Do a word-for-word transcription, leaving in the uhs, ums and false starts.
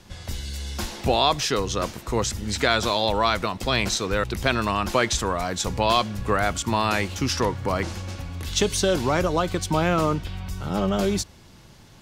Bob shows up. Of course, these guys all arrived on planes, so they're dependent on bikes to ride. So Bob grabs my two-stroke bike. Chip said, "Ride it like it's my own." I don't know, he's